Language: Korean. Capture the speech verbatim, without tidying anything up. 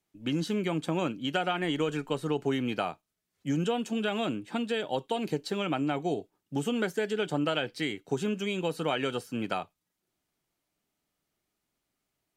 민심 경청은 이달 안에 이뤄질 것으로 보입니다. 윤 전 총장은 현재 어떤 계층을 만나고 무슨 메시지를 전달할지 고심 중인 것으로 알려졌습니다.